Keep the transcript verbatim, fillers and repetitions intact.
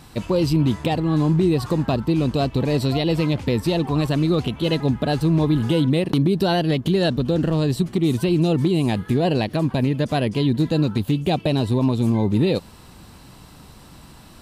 Puedes indicarnos, no olvides compartirlo en todas tus redes sociales, en especial con ese amigo que quiere comprarse un móvil gamer. Te invito a darle clic al botón rojo de suscribirse y no olviden activar la campanita para que YouTube te notifique apenas subamos un nuevo video.